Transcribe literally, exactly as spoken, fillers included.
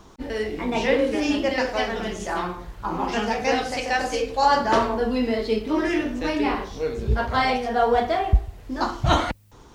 Euh, jeune fille quatre-vingt-dix ans, en mangeant sa crème, s'est cassé trois dents. Oui, mais c'est tout le voyage. Après, elle va au water? Non.